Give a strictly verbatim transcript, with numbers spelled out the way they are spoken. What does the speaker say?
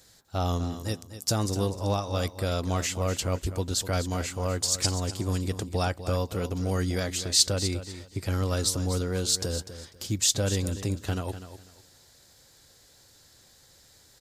Um, it, it sounds a little, a lot like uh, martial arts, or how people describe martial arts. It's kind of like even when you get to black belt, or the more you actually study, you kind of realize the more there is to keep studying, and things kind of open.